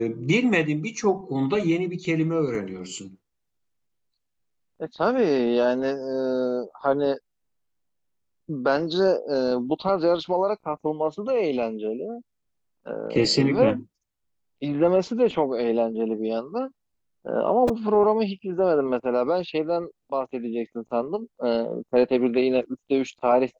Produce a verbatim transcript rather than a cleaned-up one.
Bilmediğin birçok konuda yeni bir kelime öğreniyorsun. E tabii yani e, hani bence e, bu tarz yarışmalara katılması da eğlenceli. E, ve Kesinlikle. izlemesi de çok eğlenceli bir yandan. E, ama bu programı hiç izlemedim mesela. Ben şeyden bahsedeceksin sandım. E, T R T birde yine üçte üç tarih